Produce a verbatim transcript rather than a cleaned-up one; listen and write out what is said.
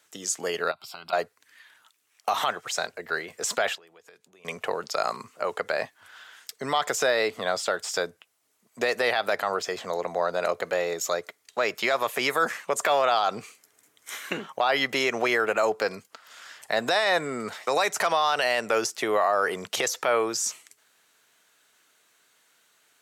these later episodes. I one hundred percent agree, especially with it leaning towards um, Okabe. And Makase, you know, starts to... They, they have that conversation a little more, and then Okabe is like, wait, do you have a fever? What's going on? Why are you being weird and open? And then the lights come on, and those two are in kiss pose.